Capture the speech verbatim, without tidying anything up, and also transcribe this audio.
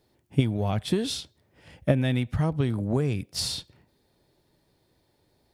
He watches, and then he probably waits